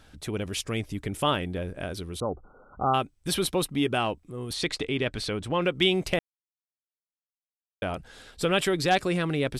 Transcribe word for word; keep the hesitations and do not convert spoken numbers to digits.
to whatever strength you can find uh, as a result. Uh, this was supposed to be about oh, six to eight episodes. Wound up being ten. So I'm not sure exactly how many episodes